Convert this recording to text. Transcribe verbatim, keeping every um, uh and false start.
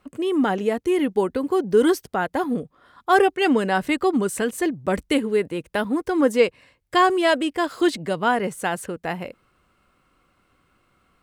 اپنی مالیاتی رپورٹوں کو درست پاتا ہوں اور اپنے منافع کو مسلسل بڑھتے ہوئے دیکھتا ہوں تو مجھے کامیابی کا خوشگوار احساس ہوتا ہے۔